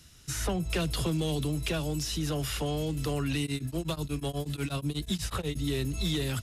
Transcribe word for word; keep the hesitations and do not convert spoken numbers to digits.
cent quatre morts, dont quarante-six enfants, dans les bombardements de l'armée israélienne hier.